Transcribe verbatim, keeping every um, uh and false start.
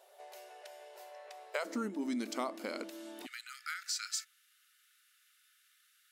After removing the top pad, you may now access